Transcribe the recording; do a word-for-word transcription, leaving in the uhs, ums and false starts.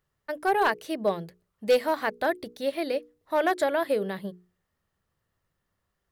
ତାଙ୍କର ଆଖି ବନ୍ଦ, ଦେହ ହାତ ଟିକିଏ ହେଲେ ହଲଚଲ ହେଉନାହିଁ ।